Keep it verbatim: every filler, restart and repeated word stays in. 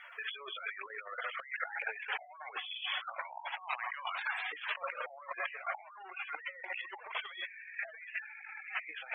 This suicide later on after he back and his arm was cut off. Oh my God. His fucking arm was cut off. His arm was cut off. He's like,